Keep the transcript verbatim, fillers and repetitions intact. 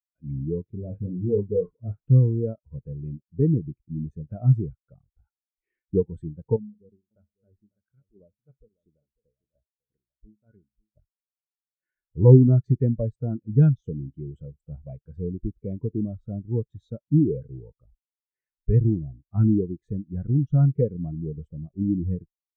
New Yorkilaisen Waldorf Astoria-hotellin Benedict-nimiseltä asiakkaalta, joko siltä kommodorilta tai siltä krapulaiselta pörssivälttäjältä, riippuu tarinoista. Lounaaksi tempaistaan Janssonin kiusausta, vaikka se oli pitkään kotimaassaan Ruotsissa yöruoka. Perunan, anjoviksen ja runsaan kerman muodostama uuniherkku